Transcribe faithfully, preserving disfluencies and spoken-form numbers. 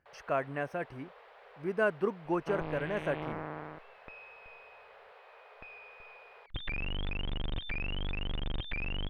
काढण्यासाठी विदा दृग्गोचर करण्यासाठी